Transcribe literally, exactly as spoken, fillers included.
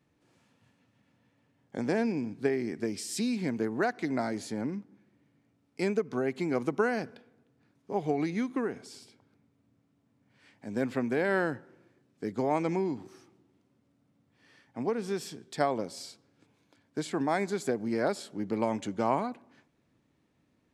And then they, they see him, they recognize him in the breaking of the bread, the Holy Eucharist. And then from there, they go on the move. And what does this tell us? This reminds us that we, yes, we belong to God.